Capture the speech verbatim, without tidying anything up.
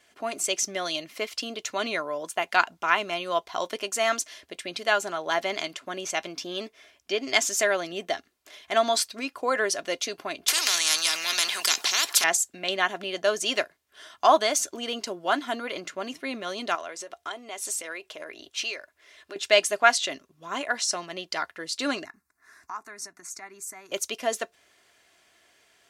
point six million fifteen to twenty-year-olds that got bimanual pelvic exams between two thousand eleven and twenty seventeen didn't necessarily need them. And almost three-quarters of the two point two million young women who got pap tests may not have needed those either. All this leading to one hundred twenty-three million dollars of unnecessary care each year, which begs the question, why are so many doctors doing them? Authors of the study say it's because the